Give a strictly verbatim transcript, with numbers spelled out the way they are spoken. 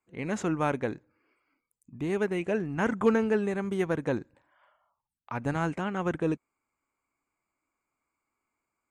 என்ன சொல்வார்கள்? தேவதைகள் நற்குணங்கள் நிரம்பியவர்கள், அதனால்தான் அவர்களுக்கு